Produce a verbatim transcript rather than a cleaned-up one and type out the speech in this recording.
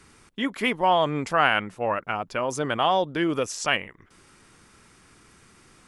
You keep on trying for it, I tells him, and I'll do the same.